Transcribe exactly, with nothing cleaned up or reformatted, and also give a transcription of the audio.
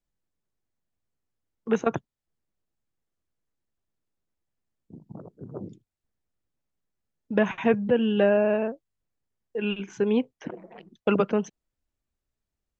بالظبط. بحب ال- السميت والبطاطس.